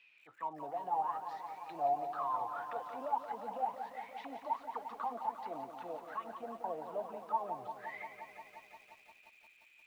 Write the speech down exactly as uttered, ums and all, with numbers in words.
From the Renault ads, you know, Nicole, but he lost his address. She's desperate to contact him to thank him for his lovely poems.